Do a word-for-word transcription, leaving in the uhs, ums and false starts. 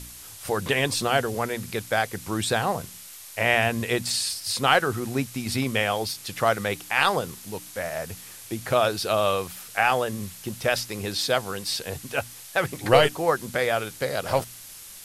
for Dan Snyder wanting to get back at Bruce Allen. And it's Snyder who leaked these emails to try to make Allen look bad because of Allen contesting his severance and uh, having to go right. to court and pay out of pay out. How